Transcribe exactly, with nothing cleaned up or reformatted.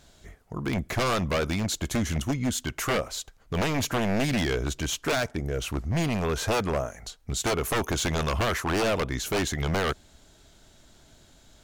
We're being conned by the institutions we used to trust. The mainstream media is distracting us with meaningless headlines instead of focusing on the harsh realities facing America.